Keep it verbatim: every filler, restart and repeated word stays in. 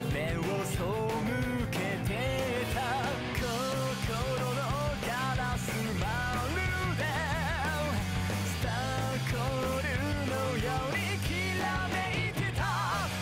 目を背けてた心のガラスまるでスターコールのようにきらめいてた